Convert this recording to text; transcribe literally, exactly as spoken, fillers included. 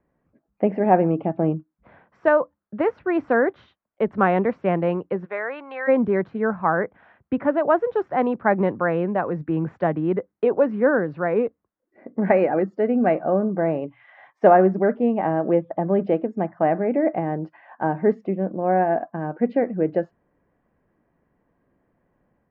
Thanks for having me, Kathleen. So this research, it's my understanding, is very near and dear to your heart because it wasn't just any pregnant brain that was being studied. It was yours, right? Right. I was studying my own brain. So I was working uh, with Emily Jacobs, my collaborator, and uh, her student, Laura uh, Pritchard, who had just